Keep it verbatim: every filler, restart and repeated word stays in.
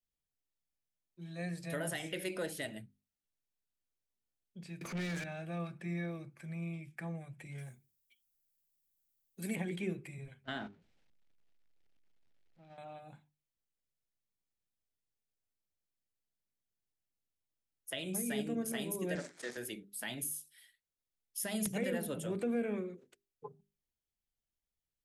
Less थोड़ा dense. Scientific question है। जितनी ज्यादा होती है उतनी कम होती है, उतनी हल्की होती है। हाँ। आ, साइंस भाई ये तो साइंस मतलब साइंस वो की वैस तरफ जैसे सीख, साइंस साइंस की भाई तरह सोचो। वो तो फिर